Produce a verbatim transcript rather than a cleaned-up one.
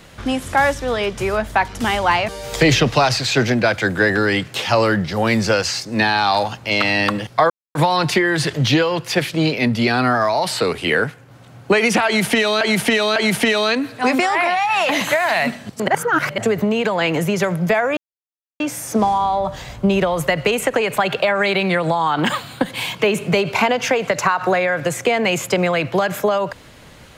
These scars really do affect my life. Facial plastic surgeon Doctor Gregory Keller joins us now, and our volunteers Jill, Tiffany, and Deanna are also here. Ladies, how you feeling? How you feeling? How you feeling? We feel great. Good. That's not with needling. Is these are very small needles that basically it's like aerating your lawn. they they penetrate the top layer of the skin. They stimulate blood flow.